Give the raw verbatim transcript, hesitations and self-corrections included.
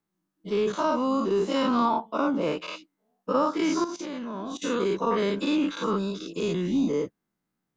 Les travaux de Fernand Holbeck portent essentiellement sur les problèmes électroniques et de vide.